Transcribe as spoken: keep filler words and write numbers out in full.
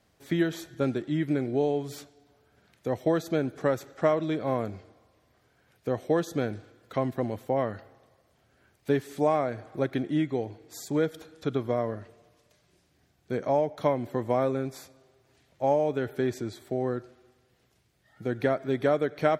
fierce than the evening wolves. Their horsemen press proudly on. Their horsemen come from afar. They fly like an eagle, swift to devour. They all come for violence, all their faces forward. Ga- they gather captives